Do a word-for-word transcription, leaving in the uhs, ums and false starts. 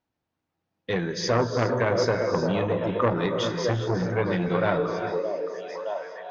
El South Arkansas Community College se encuentra en El Dorado.